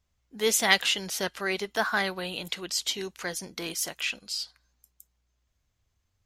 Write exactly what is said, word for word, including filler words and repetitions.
This action separated the highway into its two present-day sections.